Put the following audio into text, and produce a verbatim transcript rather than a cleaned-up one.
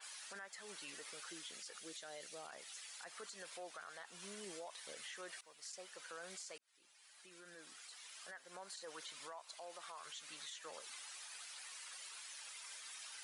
When I told you the conclusions at which I had arrived, I put in the foreground that Mimi Watford should, for the sake of her own safety, be removed, and that the monster which had wrought all the harm should be destroyed.